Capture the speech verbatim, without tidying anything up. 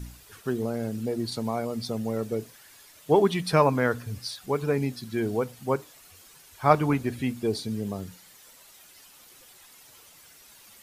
free land, maybe some island somewhere. But what would you tell Americans? What do they need to do? What, what, how do we defeat this in your mind?